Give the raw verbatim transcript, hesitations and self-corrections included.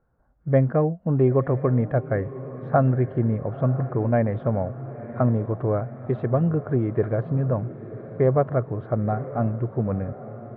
बेंकआव उन्दै गथ'फोरनि थाखाय सानरिखिनि अपसनफोरखौ नायनाय समाव आंनि गथ'आ बेसेबां गोख्रैयै देरगासिनो दं बे बाथ्राखौ सानना आं दुखु मोनो।